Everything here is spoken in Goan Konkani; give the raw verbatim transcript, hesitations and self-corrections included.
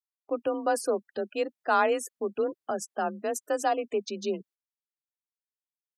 कुटुंब सोंपतकीर काळीज फुटून अस्ताव्यस्त जाली तेची जीण.